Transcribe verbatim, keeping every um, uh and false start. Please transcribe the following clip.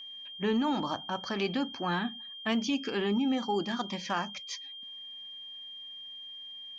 Le nombre après les deux points indique le numéro d'artefact.